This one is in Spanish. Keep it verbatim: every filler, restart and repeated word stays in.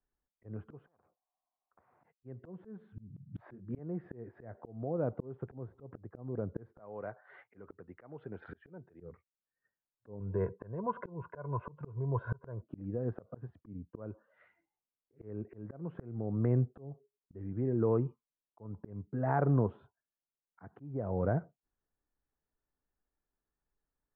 en nuestro ser. Y entonces viene y se, se acomoda todo esto que hemos estado platicando durante esta hora y lo que platicamos en nuestra sesión anterior, donde tenemos que buscar nosotros mismos esa tranquilidad, esa paz espiritual, el, el darnos el momento de vivir el hoy, contemplarnos aquí y ahora,